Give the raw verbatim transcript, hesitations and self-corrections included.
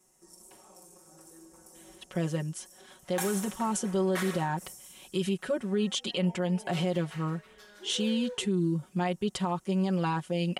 presence. There was the possibility that, if he could reach the entrance ahead of her, she, too, might be talking and laughing